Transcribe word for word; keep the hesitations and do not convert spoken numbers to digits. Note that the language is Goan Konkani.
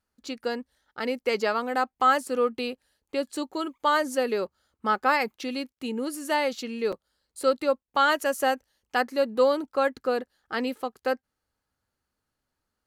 चिकन आनी तेज्या वांगडा पांच रोटी त्यो चुकून पांच जाल्यो म्हाका एक्चुली तिनूच जाय आशिल्ल्यो सो त्यो पांच आसात तांतल्यो दोन कट कर आनी फकत